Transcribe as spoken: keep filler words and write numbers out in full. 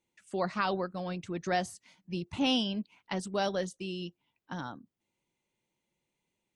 for how we're going to address the pain as well as the um,